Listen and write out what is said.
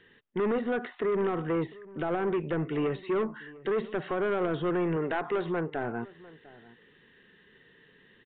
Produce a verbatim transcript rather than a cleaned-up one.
Només l'extrem nord-est de l'àmbit d'ampliació resta fora de la zona inundable esmentada.